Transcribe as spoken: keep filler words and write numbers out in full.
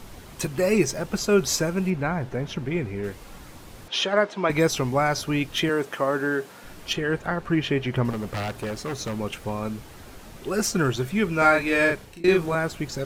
Today is episode seventy-nine. Thanks for being here. Shout out to my guests from last week, Cherith Carter. Cherith, I appreciate you coming on the podcast. That was so much fun. Listeners, if you have not yet, give last week's